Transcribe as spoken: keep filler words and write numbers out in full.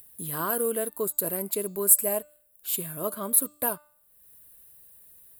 ह्या रोलर कोस्टरांचेर बसल्यार शेळो घाम सुट्टा.